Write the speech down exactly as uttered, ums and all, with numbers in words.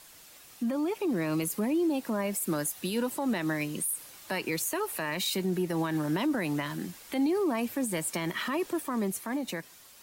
The living room is where you make life's most beautiful memories. But your sofa shouldn't be the one remembering them. The new life-resistant, high-performance furniture